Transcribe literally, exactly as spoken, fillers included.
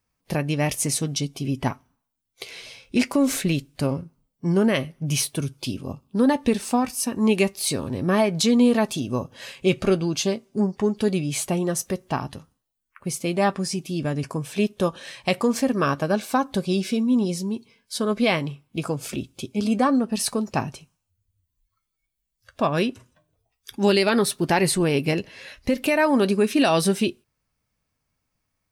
tra diverse soggettività. Il conflitto non è distruttivo, non è per forza negazione, ma è generativo e produce un punto di vista inaspettato. Questa idea positiva del conflitto è confermata dal fatto che i femminismi sono pieni di conflitti e li danno per scontati. Poi volevano sputare su Hegel perché era uno di quei filosofi